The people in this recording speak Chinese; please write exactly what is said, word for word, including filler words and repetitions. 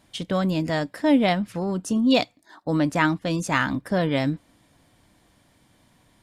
十多年的客人服务经验，我们将分享客人